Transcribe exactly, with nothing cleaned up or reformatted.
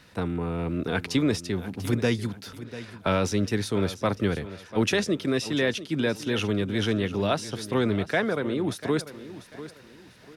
там активности выдают заинтересованность в партнере. А участники носили очки для отслеживания движения глаз со встроенными камерами и устройствами.